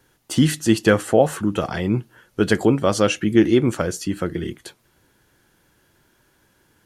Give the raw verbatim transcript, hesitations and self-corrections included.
Tieft sich der Vorfluter ein, wird der Grundwasserspiegel ebenfalls tiefer gelegt.